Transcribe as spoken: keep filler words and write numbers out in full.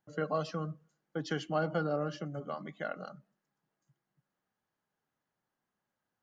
رفیقاشون به چشمای پدراشون نگاه میکردن.